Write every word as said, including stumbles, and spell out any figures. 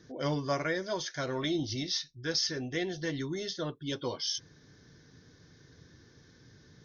El darrer dels carolingis descendents de Lluís el Pietós.